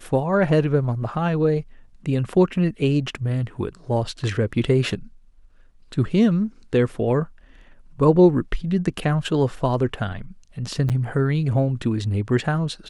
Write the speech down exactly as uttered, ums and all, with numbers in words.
Far ahead of him on the highway, the unfortunate aged man who had lost his reputation. To him, therefore, Bobo repeated the counsel of Father Time and sent him hurrying home to his neighbors' houses.